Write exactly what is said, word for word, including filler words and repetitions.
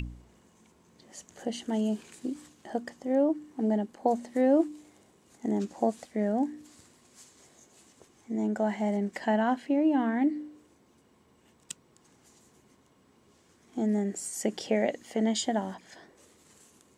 Just push my hook through. I'm going to pull through and then pull through. And then go ahead and cut off your yarn. And then secure it, finish it off.